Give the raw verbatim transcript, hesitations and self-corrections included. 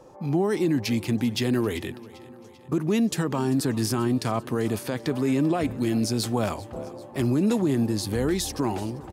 more energy can be generated. But wind turbines are designed to operate effectively in light winds as well. And when the wind is very strong,